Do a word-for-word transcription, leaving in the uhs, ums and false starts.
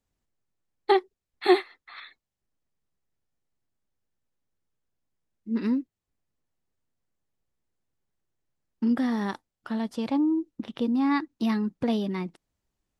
Mm-mm. Enggak, kalau cireng bikinnya yang plain aja.